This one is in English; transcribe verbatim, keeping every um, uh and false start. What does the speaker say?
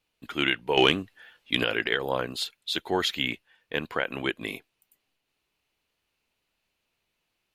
included Boeing, United Airlines, Sikorsky, and Pratt and Whitney.